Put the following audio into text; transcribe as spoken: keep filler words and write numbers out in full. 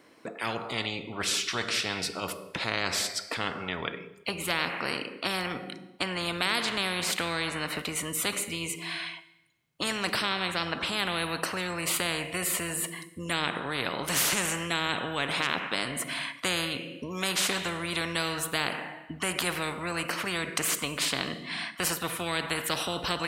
without any restrictions of past continuity. Exactly. And in the imaginary stories in the fifties and sixties, in the comics on the panel, it would clearly say, this is not real. This is not what happens. They make sure the reader knows that they give a really clear distinction. This was before there's a whole public